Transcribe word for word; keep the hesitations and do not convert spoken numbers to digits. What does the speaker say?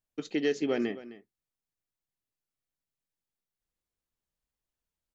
उसके जैसी बने।